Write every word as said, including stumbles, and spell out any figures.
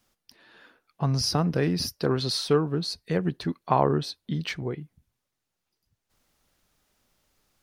On Sundays there is a service every two hours each way.